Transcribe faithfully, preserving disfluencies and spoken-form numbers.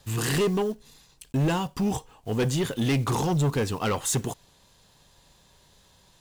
vraiment là pour, on va dire, les grandes occasions. Alors, c'est pour